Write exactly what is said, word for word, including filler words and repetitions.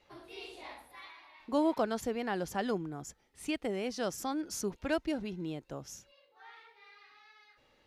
Gogo conoce bien a los alumnos. Siete de ellos son sus propios bisnietos.